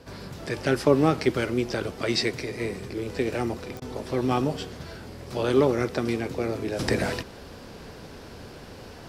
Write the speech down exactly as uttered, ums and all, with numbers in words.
de tal forma que permita a los países que eh, lo integramos, que lo conformamos, poder lograr también acuerdos bilaterales.